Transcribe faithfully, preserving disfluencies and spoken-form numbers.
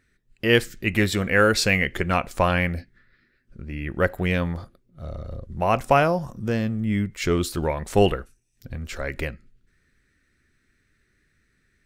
If it gives you an error saying it could not find the Requiem uh, mod file, then you chose the wrong folder, and try again.